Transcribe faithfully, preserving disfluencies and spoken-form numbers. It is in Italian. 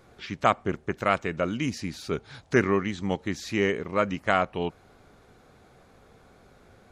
atrocità perpetrate dall'ISIS, terrorismo che si è radicato